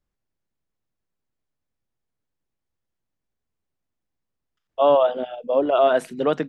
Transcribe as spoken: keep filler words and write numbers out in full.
اه انا بقول لك اه اصل دلوقتي